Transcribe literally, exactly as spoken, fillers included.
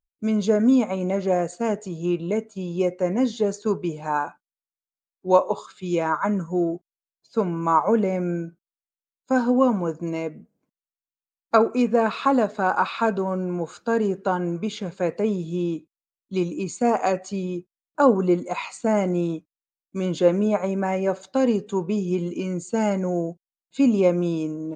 من جميع نجاساته التي يتنجس بها، وأخفي عنه ثم علم فهو مذنب. أو إذا حلف أحد مفترطا بشفتيه للإساءة أو للإحسان من جميع ما يفترط به الإنسان في اليمين،